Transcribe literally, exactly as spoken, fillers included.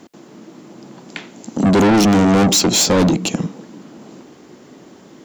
дружные мопсы в садике